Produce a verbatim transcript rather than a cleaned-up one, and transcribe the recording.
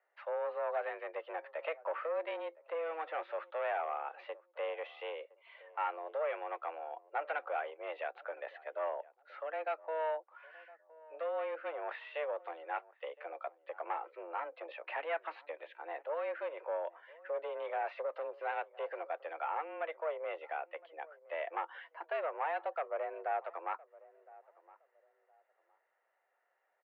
想像が全然できなくて、結構フーディニっていうもちろんソフトウェアは知っているし、あのどういうものかもなんとなくはイメージはつくんですけど、それがこうどういうふうにお仕事になっていくのかっていうか、まあなんて言うんでしょう、キャリアパスっていうんですかね、どういうふうにこうフーディニが仕事につながっていくのかっていうのがあんまりこうイメージができなくて、まあ例えばマヤとかブレンダーとかマッ